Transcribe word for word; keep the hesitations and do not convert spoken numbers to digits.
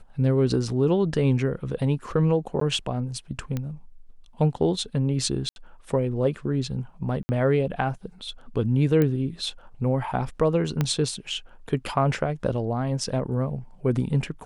and there was as little danger of any criminal correspondence between them. Uncles and nieces, for a like reason, might marry at Athens, but neither these, nor half-brothers and sisters, could contract that alliance at Rome, where the intercourse